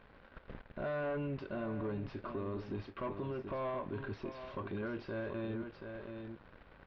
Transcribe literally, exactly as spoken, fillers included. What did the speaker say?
And I'm going to close this problem report because it's fucking irritating.